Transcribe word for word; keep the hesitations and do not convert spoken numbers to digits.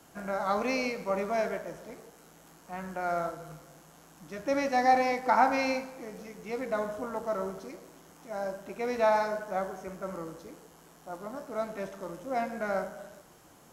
and आवरी बढ़िबा एबे testing and जते भी जगह रे कहा भी जे भी डाउटफुल लोक रहउची टिके भी जा सिम्पटम रहउची ताको हम तुरंत टेस्ट करूछु एंड